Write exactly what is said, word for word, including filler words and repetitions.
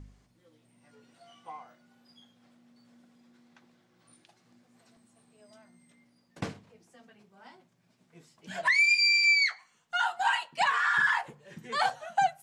really heavy bar. Set the alarm. If somebody what? If, if